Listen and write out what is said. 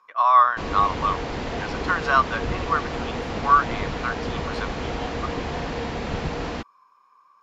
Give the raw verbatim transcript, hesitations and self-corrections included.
are not alone, because it turns out that anywhere between four and thirteen percent of people are cool.